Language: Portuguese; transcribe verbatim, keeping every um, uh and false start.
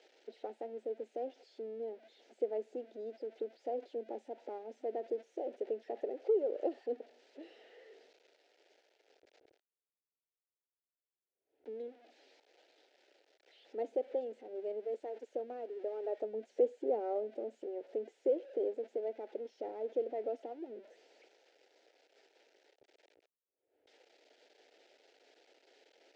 Eu te passo a receita certinha. Você vai seguir tudo, tudo certinho, passo a passo. Vai dar tudo certo. Você tem que ficar tranquila. hum. Mas você pensa, amiga, aniversário do seu marido é uma data muito especial. Então, assim, eu tenho certeza que você vai caprichar e que ele vai gostar muito.